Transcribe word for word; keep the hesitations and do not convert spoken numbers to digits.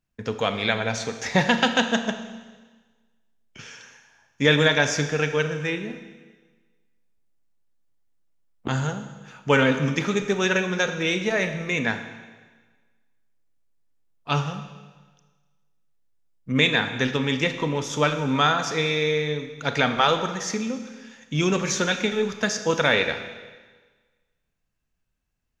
Me tocó a mí la mala suerte. ¿Y alguna canción que recuerdes de ella? Ajá. Bueno, el disco que te podría recomendar de ella es Mena. Ajá. Mena, del dos mil diez, como su álbum más eh, aclamado, por decirlo. Y uno personal que me gusta es Otra Era.